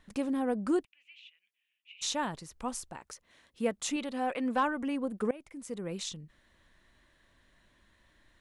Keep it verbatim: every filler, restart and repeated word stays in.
given her a good position, she shared his prospects. He had treated her invariably with great consideration.